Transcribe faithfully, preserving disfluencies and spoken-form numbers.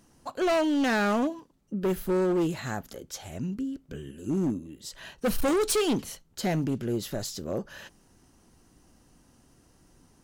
Not long now before we have the Tenby Blues, the fourteenth Tenby Blues Festival.